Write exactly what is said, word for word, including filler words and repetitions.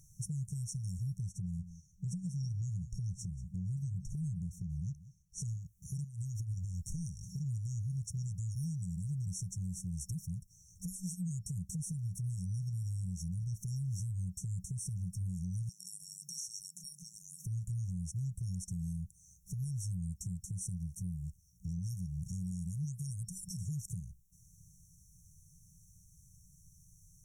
That's why I can't say that happens to me. There's always a lot of moving parts in it. We've never had a plan before, so how do I know if I'm going to be okay? How do I know how much money do I need? Everybody's situation is different. This is zero two two seven three eleven eighty eight is the number five zero two two seven three eleven eighty eight. There is no cost to you. five zero two two seven three eleven eighty eight. I'm going to go. I think I got health care.